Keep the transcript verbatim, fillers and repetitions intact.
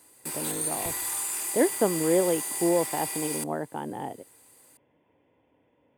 been resolved. There's some really cool, fascinating work on that.